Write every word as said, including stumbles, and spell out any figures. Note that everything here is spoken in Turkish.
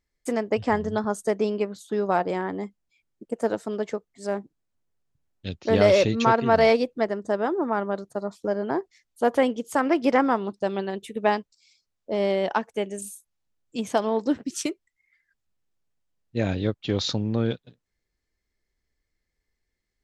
İkisinin de kendine has dediğin gibi suyu var yani. İki tarafında çok güzel. Evet ya Böyle şey çok iyi. Marmara'ya gitmedim tabii ama Marmara taraflarına. Zaten gitsem de giremem muhtemelen. Çünkü ben e, Akdeniz insan olduğum için. Ya yok yosunlu